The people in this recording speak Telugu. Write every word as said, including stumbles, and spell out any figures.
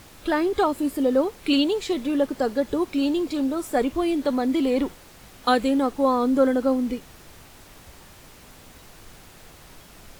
క్లయింట్ ఆఫీసులలో క్లీనింగ్ షెడ్యూళ్లకు తగ్గట్టు క్లీనింగ్ టీంలో సరిపోయేంత మంది లేరు. అదే నాకు ఆందోళనగా ఉంది.